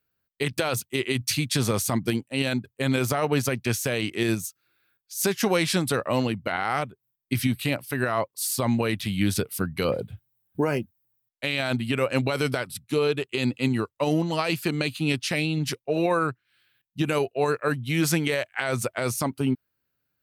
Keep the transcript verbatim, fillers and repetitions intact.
it does. It, it teaches us something. And, and as I always like to say is situations are only bad if you can't figure out some way to use it for good. Right. And, you know, and whether that's good in, in your own life and making a change or, you know, or, or using it as, as something